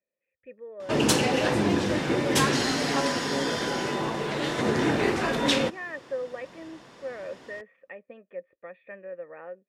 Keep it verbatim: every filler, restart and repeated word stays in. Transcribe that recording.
People. Uh, yeah, so lichen sclerosus, I think, gets brushed under the rug